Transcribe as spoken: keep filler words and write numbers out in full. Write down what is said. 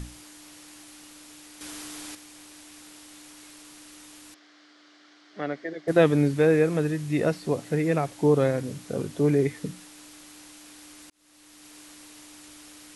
انا كده كده بالنسبه لي ريال مدريد دي اسوأ فريق يلعب كوره، يعني انت بتقول ايه؟